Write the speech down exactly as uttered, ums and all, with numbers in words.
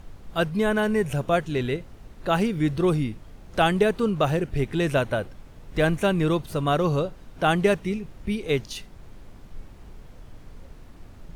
अज्ञानाने झपाटलेले काही विद्रोही तांड्यातून बाहेर फेकले जातात. त्यांचा निरोप समारोह तांड्यातील पी एच